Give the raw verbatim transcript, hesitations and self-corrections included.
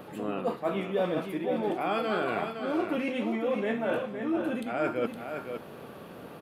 네. 자기 유리하면 드립이 아, 네. 그 드립이고요. 맨날 그 드립이. 아, 그, 아, 그.